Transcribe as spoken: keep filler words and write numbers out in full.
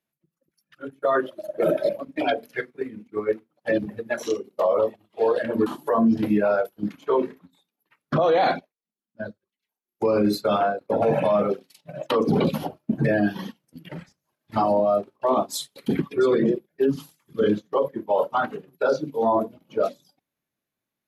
No charges, but one thing I particularly enjoyed and had never really thought of before, and it was from the, uh, from the children's. Oh, yeah. That was uh, the whole thought of focus and how uh, the cross really is the greatest trophy of all time, but it doesn't belong just